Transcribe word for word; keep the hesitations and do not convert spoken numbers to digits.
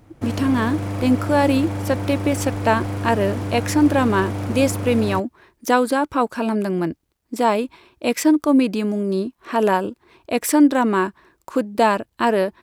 बिथाङा देंखोआरि सत्ते पे सट्टा आरो एक्शन ड्रामा देश प्रेमीआव जावजा फाव खालामदोंमोन, जाय एक्शन कमेडी मुंनि हालाल, एक्शन ड्रामा खुद दार आरो